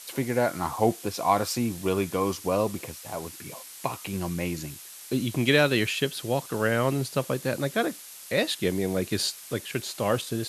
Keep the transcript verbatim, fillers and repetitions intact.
figured out, and I hope this Odyssey really goes well because that would be fucking amazing. You can get out of your ships, walk around and stuff like that. And I gotta ask you, I mean, like, is like should Star Citizen